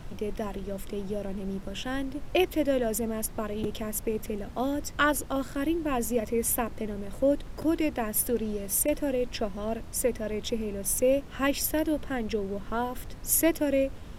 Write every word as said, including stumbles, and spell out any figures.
دریافت یارانه می باشند، ابتدا لازم است برای کسب اطلاعات از آخرین وضعیت ثبت نام خود کد دستوری ستاره چهار ستاره چهل و سه هشتصد و پنجاه و هفت ستاره